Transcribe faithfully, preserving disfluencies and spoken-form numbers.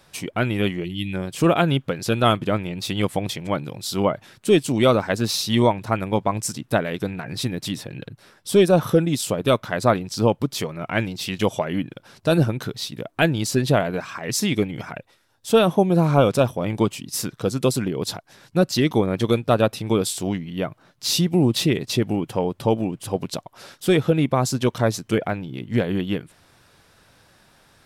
娶安妮的原因呢，除了安妮本身当然比较年轻又风情万种之外，最主要的还是希望她能够帮自己带来一个男性的继承人。所以在亨利甩掉凯撒琳之后不久呢，安妮其实就怀孕了，但是很可惜的，安妮生下来的还是一个女孩。虽然后面她还有再怀孕过几次，可是都是流产。那结果呢，就跟大家听过的俗语一样，妻不如妾，妾不如偷，偷不如偷不着。所以亨利八世就开始对安妮也越来越厌烦。